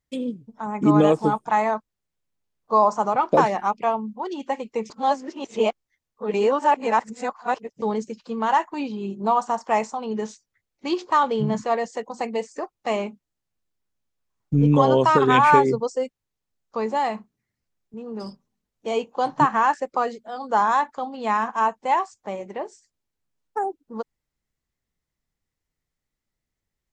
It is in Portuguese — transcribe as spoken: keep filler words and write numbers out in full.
E Agora, nossa, uma praia, gosto, adoro uma praia. A praia bonita, que tem umas vizinhas. Cureusa, Arapiraca, Túnez, que fica em Maracujá. Nossa, as praias são lindas. Cristalinas, você olha, você consegue ver seu pé. E quando tá nossa, raso, gente, você. Pois é, lindo. E aí, quando tá raso, você pode andar, caminhar até as pedras.